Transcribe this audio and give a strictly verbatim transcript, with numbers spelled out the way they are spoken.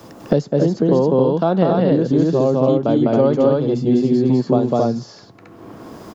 As principal, Tan had used his authority by withdrawing his using school funds.